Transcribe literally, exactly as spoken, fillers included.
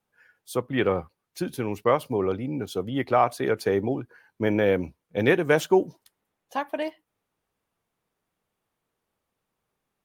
så bliver der tid til nogle spørgsmål og lignende, så vi er klar til at tage imod. Men øh, Annette, værsgo. Tak for det.